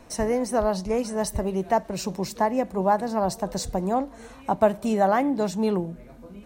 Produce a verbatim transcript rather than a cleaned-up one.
Excedents de les lleis d'estabilitat pressupostària aprovades a l'Estat espanyol a partir de l'any dos mil u.